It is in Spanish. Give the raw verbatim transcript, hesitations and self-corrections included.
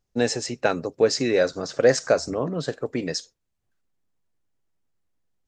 necesitando pues ideas más frescas, ¿no? No sé qué opines.